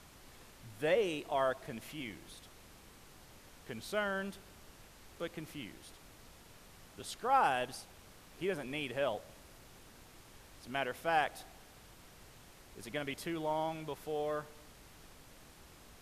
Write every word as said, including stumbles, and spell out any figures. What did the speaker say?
They are confused. Concerned, but confused. The scribes, he doesn't need help. As a matter of fact, is it going to be too long before